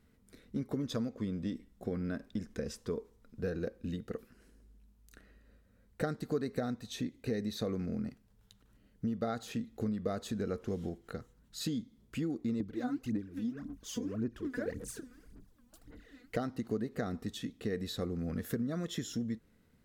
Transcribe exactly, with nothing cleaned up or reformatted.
Incominciamo quindi con il testo del libro. Cantico dei cantici che è di Salomone. Mi baci con i baci della tua bocca, sì, più inebrianti del vino sono le tue carezze. Cantico dei cantici che è di Salomone. Fermiamoci subito.